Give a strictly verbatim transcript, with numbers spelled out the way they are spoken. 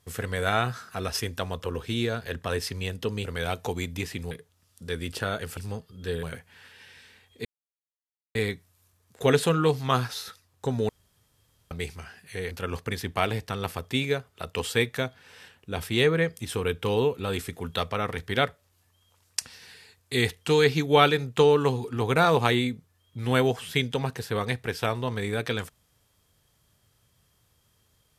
enfermedad, a la sintomatología, el padecimiento de enfermedad COVID diecinueve, de dicha enfermo de nueve. Eh, eh, ¿Cuáles son los más comunes? La misma. Eh, entre los principales están la fatiga, la tos seca, la fiebre y sobre todo la dificultad para respirar. Esto es igual en todos los, los grados. Hay nuevos síntomas que se van expresando a medida que la enfermedad